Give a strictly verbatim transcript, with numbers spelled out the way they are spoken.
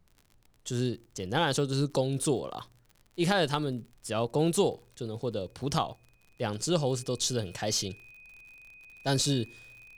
就是简单来说就是工作啦。一开始他们只要工作就能获得葡萄，两只猴子都吃得很开心。但是